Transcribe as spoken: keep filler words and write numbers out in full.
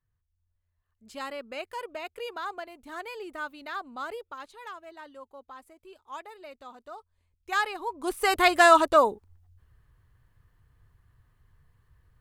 જ્યારે બેકર બેકરીમાં મને ધ્યાને લીધા વિના મારી પાછળ આવેલા લોકો પાસેથી ઓર્ડર લેતો હતો ત્યારે હું ગુસ્સે થઈ ગયો હતો.